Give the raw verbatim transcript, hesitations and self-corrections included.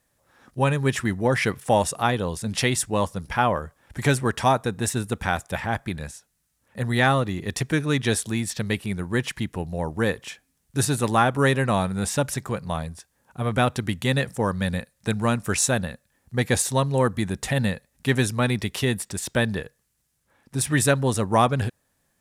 one in which we worship false idols and chase wealth and power because we're taught that this is the path to happiness. In reality, it typically just leads to making the rich people more rich. This is elaborated on in the subsequent lines. I'm about to begin it for a minute, then run for Senate, make a slumlord be the tenant, give his money to kids to spend it. This resembles a Robin Hood.